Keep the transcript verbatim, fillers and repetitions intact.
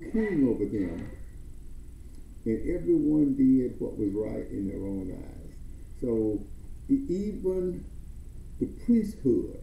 king over them, and everyone did what was right in their own eyes. So even the priesthood